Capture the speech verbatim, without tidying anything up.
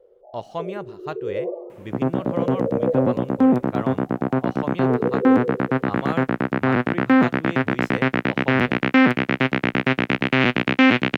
অসমীয়া ভাষাটোৱে বিভিন্ন ধৰণৰ ভূমিকা পালন কৰে কাৰণ অসমীয়া ভাষাটো আমাৰ মাতৃভাষাটোৱেই হৈছে অসমীয়া।